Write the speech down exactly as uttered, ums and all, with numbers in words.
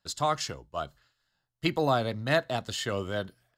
this talk show. But people that I met at the show that